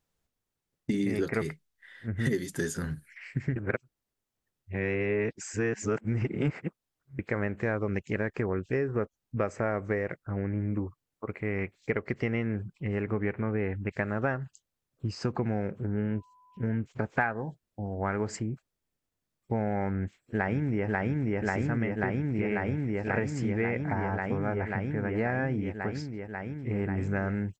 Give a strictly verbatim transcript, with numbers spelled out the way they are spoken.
Sí, es Eh, lo creo que que ujú, he visto eso. eh, es, es donde básicamente a donde quiera que voltees va- vas a ver a un hindú, porque creo que tienen eh, el gobierno de, de Canadá hizo como un, un tratado o algo así con la India, la India, la precisamente India, la que India, la India, la recibe India, a la toda la India, la gente de India, la allá y India, la pues India, la India, eh, la les India. dan